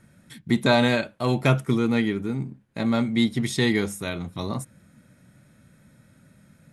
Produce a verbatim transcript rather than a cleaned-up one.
Bir tane avukat kılığına girdin. Hemen bir iki bir şey gösterdin falan.